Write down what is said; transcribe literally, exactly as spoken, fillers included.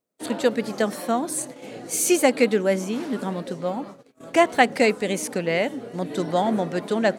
Structure petite enfance, six accueils de loisirs de Grand Montauban, quatre accueils périscolaires, Montauban, Montbeton, la